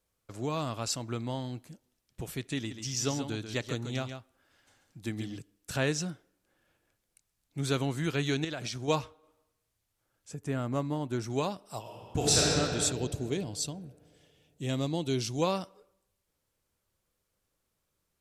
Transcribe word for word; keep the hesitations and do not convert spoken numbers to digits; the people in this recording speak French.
voix, un rassemblement pour fêter les dix ans de Diaconia deux mille treize, nous avons vu rayonner la joie. C'était un moment de joie, pour certains de se retrouver ensemble, et un moment de joie